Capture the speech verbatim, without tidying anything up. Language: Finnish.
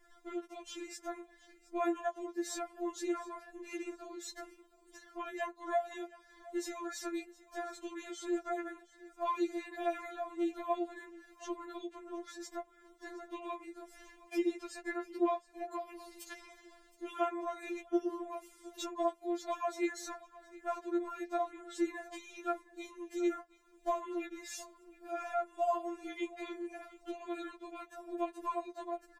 Rantauksista, vain raportissa vuosia neljätoista, oli Jaakko Raija, ja seurassani täällä studiossa ja päivän aiheen äärellä on Miika Lauhanen Suomen Open-nouksesta. Tervetuloa Miika. Kiitos ja tervetuloa mukaan. Kyllä mulla ei puhua, se on kaakkois-Aasiassa. Naapurimaita on siinä Kiina, Intia, Bangladesh. Maa on hyvin köyhä, tuloerot ovat, ovat valtavat.